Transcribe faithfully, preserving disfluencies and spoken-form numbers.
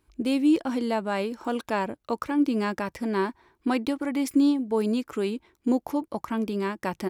देवी अहल्याबाई ह'ल्कार अख्रां दिङा गाथोनआ मध्य प्रदेशनि बयनिख्रुइ मुखुब अख्रांदिङा गाथोन।